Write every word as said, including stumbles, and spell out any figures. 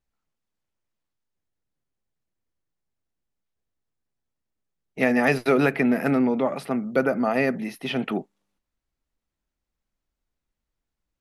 يعني عايز اقول لك ان انا الموضوع اصلا بدأ معايا بلاي ستيشن اتنين.